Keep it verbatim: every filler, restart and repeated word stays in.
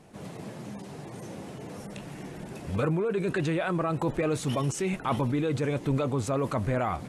Bermula dengan kejayaan merangkul Piala Subangsih apabila jaringan tunggal Gonzalo Cabrera